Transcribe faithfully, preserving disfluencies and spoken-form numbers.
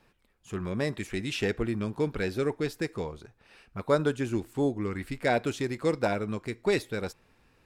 Sul momento i suoi discepoli non compresero queste cose, ma quando Gesù fu glorificato si ricordarono che questo era